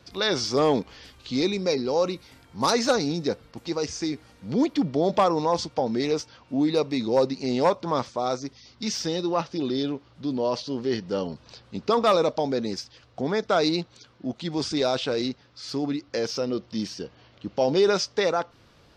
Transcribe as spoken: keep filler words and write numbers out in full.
lesão, que ele melhore mais ainda, porque vai ser muito bom para o nosso Palmeiras, o William Bigode em ótima fase e sendo o artilheiro do nosso Verdão. Então, galera palmeirense, comenta aí o que você acha aí sobre essa notícia, que o Palmeiras terá